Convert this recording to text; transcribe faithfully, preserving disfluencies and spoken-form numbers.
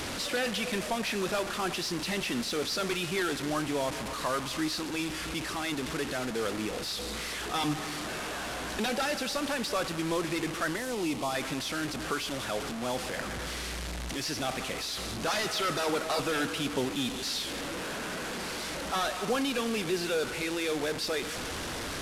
Strategy can function without conscious intention, so if somebody here has warned you off of carbs recently, be kind and put it down to their alleles. Um, now, diets are sometimes thought to be motivated primarily by concerns of personal health and welfare. This is not the case. Diets are about what other people eat. Uh, one need only visit a paleo website